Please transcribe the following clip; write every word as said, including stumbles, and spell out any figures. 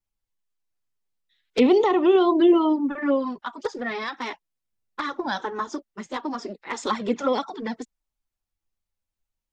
Eh bentar, belum, belum, belum. Aku tuh sebenarnya kayak, ah aku nggak akan masuk, pasti aku masuk I P S lah gitu loh. Aku udah